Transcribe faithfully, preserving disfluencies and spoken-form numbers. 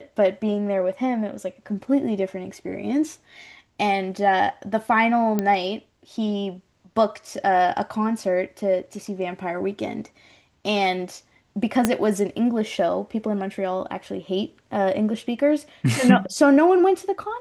But being there with him, it was like a completely different experience. And uh, the final night, he booked uh, a concert to, to see Vampire Weekend. And because it was an English show, people in Montreal actually hate uh, English speakers. So no, so no one went to the concert.